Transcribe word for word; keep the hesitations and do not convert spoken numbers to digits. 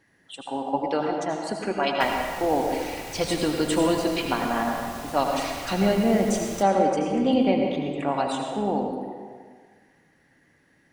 거기도 한참 숲을 많이 다녔고 제주도도 좋은 숲이 많아. 그래서 가면은 진짜로 이제 힐링이 되는 느낌이 들어가지고